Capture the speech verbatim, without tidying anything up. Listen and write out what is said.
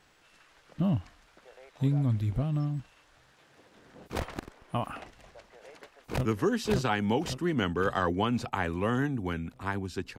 Oh. Ing und Ivana. Aua. The verses I most remember are ones I learned when I was a child.